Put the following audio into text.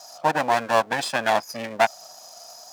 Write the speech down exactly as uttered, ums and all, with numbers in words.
خودمان را بشناسیم و